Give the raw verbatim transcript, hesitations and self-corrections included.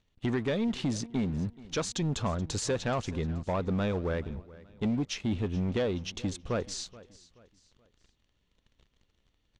He regained his inn just in time to set out again by the mail wagon, in which he had engaged his place.